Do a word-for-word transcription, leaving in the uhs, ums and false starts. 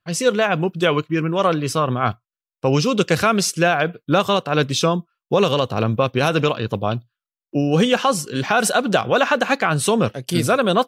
حيصير لاعب مبدع وكبير من وراء اللي صار معاه. فوجوده كخامس لاعب لا غلط على ديشام ولا غلط على مبابي، هذا برأيي طبعا. وهي حظ الحارس أبدع، ولا حدا حكى عن سومر. أكيد. الزلمة نط